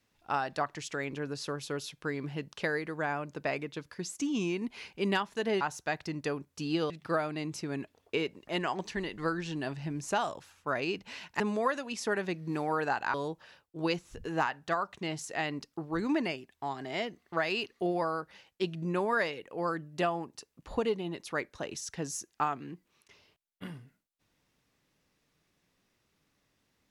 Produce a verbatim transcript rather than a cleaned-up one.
Uh, Doctor Strange, or the Sorcerer Supreme, had carried around the baggage of Christine enough that his aspect in Don't Deal had grown into an it, an alternate version of himself, right? And the more that we sort of ignore that with that darkness and ruminate on it, right? Or ignore it, or don't put it in its right place, because um